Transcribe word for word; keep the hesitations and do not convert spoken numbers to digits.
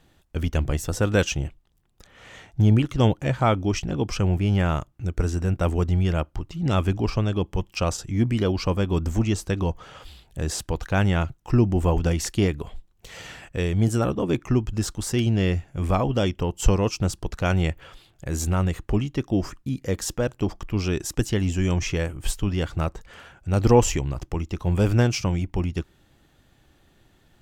Witam Państwa serdecznie. Nie milkną echa głośnego przemówienia prezydenta Władimira Putina wygłoszonego podczas jubileuszowego dwudziestego spotkania Klubu Wałdajskiego. Międzynarodowy Klub Dyskusyjny Wałdaj to coroczne spotkanie znanych polityków i ekspertów, którzy specjalizują się w studiach nad, nad Rosją, nad polityką wewnętrzną i polityką